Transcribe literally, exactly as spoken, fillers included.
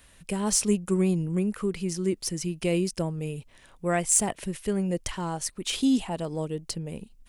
Ghastly grin wrinkled his lips as he gazed on me, where I sat fulfilling the task which he had allotted to me.